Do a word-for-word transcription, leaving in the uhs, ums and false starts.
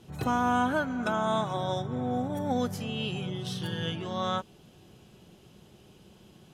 烦恼无尽是缘。